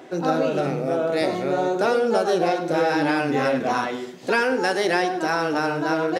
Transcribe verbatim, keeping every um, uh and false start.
Preso, tal la di rai, tal la di rai, tal la di rai, tal la di rai.